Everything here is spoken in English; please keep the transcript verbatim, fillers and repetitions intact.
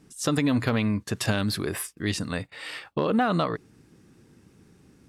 something I'm coming to terms with recently. Well, no, not really.